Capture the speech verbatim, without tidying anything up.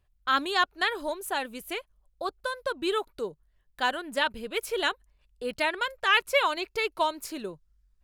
আমি আপনার হোম সার্ভিসে অত্যন্ত বিরক্ত কারণ যা ভেবেছিলাম এটার মান তার চেয়ে অনেকটাই কম ছিল।